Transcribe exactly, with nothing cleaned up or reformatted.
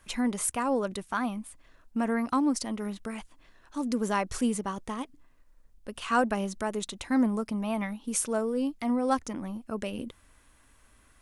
turned a scowl of defiance, muttering almost under his breath, "I'll do as I please about that." But cowed by his brother's determined look and manner, he slowly and reluctantly obeyed.